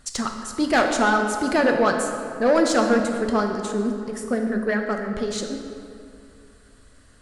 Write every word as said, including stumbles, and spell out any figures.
Talk. Speak out, child. Speak out at once. No one shall hurt you for telling the truth, exclaimed her grandfather impatiently.